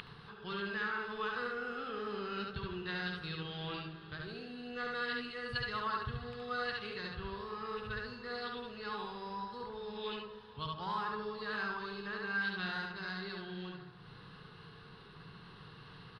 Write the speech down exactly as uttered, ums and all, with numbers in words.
قل نعم وأنتم داخرون فإنما هي زجرة واحدة فإذا هم ينظرون وقالوا يا ويلنا هذا يوم